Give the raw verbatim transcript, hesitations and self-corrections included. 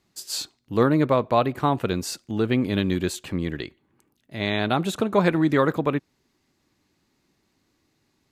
Learning about body confidence living in a nudist community. And I'm just going to go ahead and read the article, but it